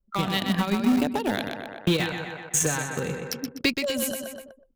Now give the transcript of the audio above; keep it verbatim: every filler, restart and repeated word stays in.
on it and how you can get better at it. Yeah, exactly. Because